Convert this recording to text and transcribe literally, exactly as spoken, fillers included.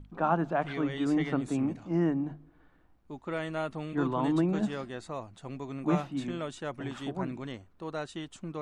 God is actually doing something in 우크라이나 동부 도네츠크 지역에서 정부군과 친러시아 분리주의 반군이 또다시 충돌